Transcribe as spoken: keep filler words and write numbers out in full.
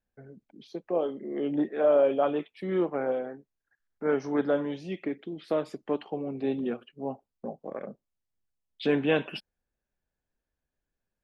Heu, je sais pas, heu, les heu, la lecture, heu, heu, jouer de la musique et tout ça, c'est pas trop mon délire, tu vois? Genre, heu, j'aime bien tout